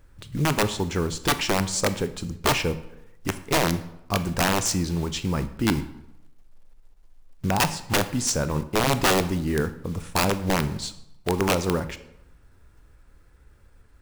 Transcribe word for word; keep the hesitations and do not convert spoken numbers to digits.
to universal jurisdiction subject to the bishop, if any, of the diocese in which he might be. Mass might be said on any day of the year of the five moons, or the resurrection.